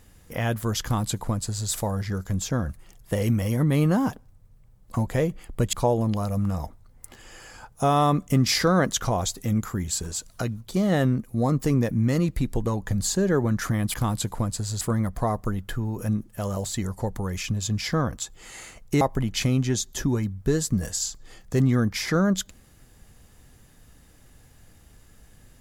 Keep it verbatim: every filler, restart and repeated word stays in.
adverse consequences as far as you're concerned. They may or may not. Okay? But call and let them know. Um, insurance cost increases. Again, one thing that many people don't consider when trans consequences is transferring a property to an L L C or corporation is insurance. If property changes to a business, then your insurance